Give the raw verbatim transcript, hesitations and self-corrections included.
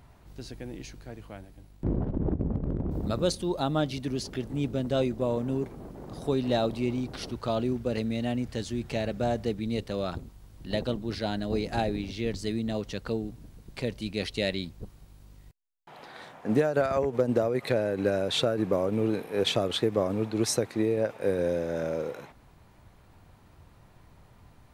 دەسەکەنە ئیش و کاری خۆیان دەکەن. مەبەست و ئاماجی دروستکردنی بەنداوی باوەنور خۆی لە ئاودێری کشتتوکاڵی و بەرهەمێنانی تەزووی کارەبا دەبینێتەوە لەگەڵ بژانەوەی ئاوی ژێر زەوی ناوچەکە و کەرتی گەشتیاری. دیارە ئەو بەنداوی کە لە شاری باوەنور شارشکەی باوەنور دروست دەکرێ